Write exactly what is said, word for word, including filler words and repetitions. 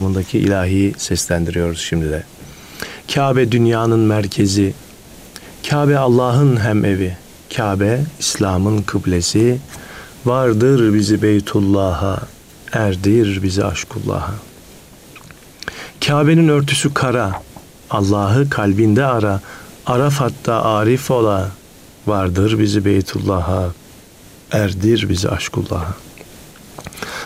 Bundaki ilahiyi seslendiriyoruz şimdi de. Kabe dünyanın merkezi, Kabe Allah'ın hem evi, Kabe İslam'ın kıblesi, vardır bizi Beytullah'a, erdir bizi aşkullah'a. Kabe'nin örtüsü kara, Allah'ı kalbinde ara, Arafat'ta arif ola, vardır bizi Beytullah'a, erdir bizi aşkullah'a.